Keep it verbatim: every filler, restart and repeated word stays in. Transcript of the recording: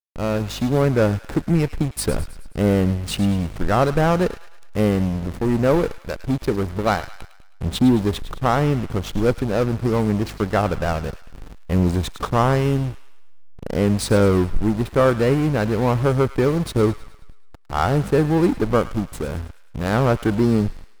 uh, she wanted to cook me a pizza, and she forgot about it, and before you know it, that pizza was black. And she was just crying because she left it in the oven too long and just forgot about it. And was just crying. And so we just started dating. I didn't want to hurt her feelings, so I said we'll eat the burnt pizza. Now, after being